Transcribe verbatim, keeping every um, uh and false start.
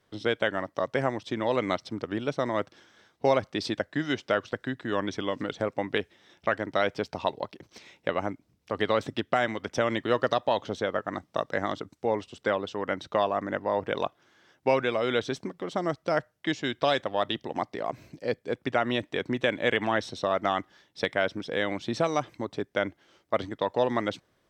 se eteen kannattaa tehdä. Musta siinä on olennaista se, mitä Ville sanoi, että huolehtii siitä kyvystä, ja kun sitä kykyä on, niin silloin on myös helpompi rakentaa itsestä haluakin. Ja vähän toki toistakin päin, mutta se on niin kuin joka tapauksessa sieltä kannattaa tehdä, on se puolustusteollisuuden skaalaaminen vauhdilla, vauhdilla ylös. Ja sitten mä kyllä sanoin, että tämä kysyy taitavaa diplomatiaa, että et pitää miettiä, että miten eri maissa saadaan sekä esimerkiksi E U:n sisällä, mutta sitten varsinkin tuo kolmannes